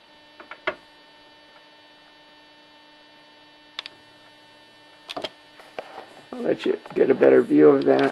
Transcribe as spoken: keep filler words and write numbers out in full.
I'll let you get a better view of that.